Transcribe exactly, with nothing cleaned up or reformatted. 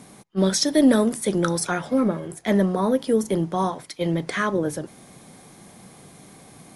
Most of the known signals are hormones and the molecules involved in metabolism.